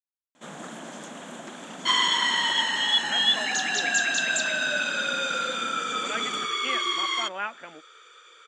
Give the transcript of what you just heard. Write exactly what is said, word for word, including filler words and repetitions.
When I get to the end, my final outcome will